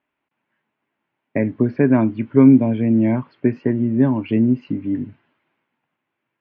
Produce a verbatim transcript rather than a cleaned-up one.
Elle possède un diplôme d'ingénieur spécialisé en génie civil.